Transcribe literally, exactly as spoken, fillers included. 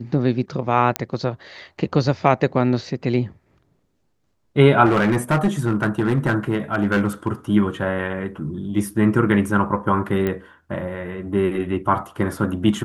Dove vi trovate? Cosa, che cosa fate quando siete lì? E allora, in estate ci sono tanti eventi anche a livello sportivo, cioè gli studenti organizzano proprio anche eh, dei, dei party, che ne so, di beach